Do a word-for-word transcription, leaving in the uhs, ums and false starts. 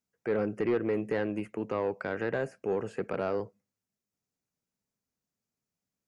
pero anteriormente han disputado carreras por separado.